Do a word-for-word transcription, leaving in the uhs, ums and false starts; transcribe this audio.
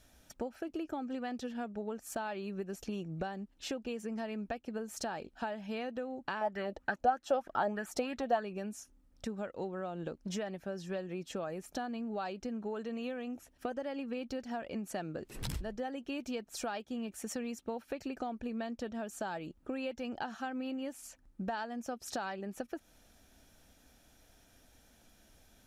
perfectly complemented her bold sari with a sleek bun, showcasing her impeccable style. Her hairdo added a touch of understated elegance to her overall look. Jennifer's jewelry choice, stunning white and golden earrings, further elevated her ensemble. The delicate yet striking accessories perfectly complemented her sari, creating a harmonious balance of style and sophistication.